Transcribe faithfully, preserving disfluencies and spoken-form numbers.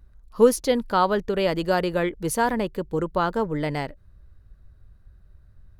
Houston காவல்துறை அதிகாரிகள் விசாரணைக்கு பொறுப்பாக உள்ளனர்.